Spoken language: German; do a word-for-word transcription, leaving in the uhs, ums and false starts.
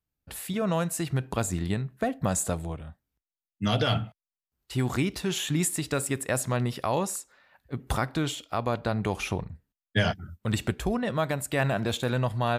neunzehnhundertvierundneunzig mit Brasilien Weltmeister wurde. Na dann. Theoretisch schließt sich das jetzt erstmal nicht aus, praktisch aber dann doch schon. Ja. Und ich betone immer ganz gerne an der Stelle nochmal,